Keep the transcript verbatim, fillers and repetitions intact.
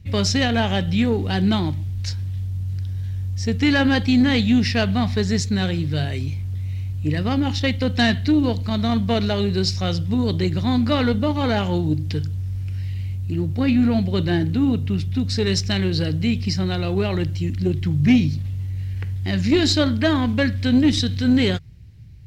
Passé à la radio à Nantes. C'était la matinée, Hugh Chaban faisait son arrivaille. Il avait marché tout un tour quand dans le bas de la rue de Strasbourg, des grands gars le bord à la route. Ils n'ont pas eu l'ombre d'un doute, tout tout que Célestin les a dit qui s'en alla voir le, le Toubi. Un vieux soldat en belle tenue se tenait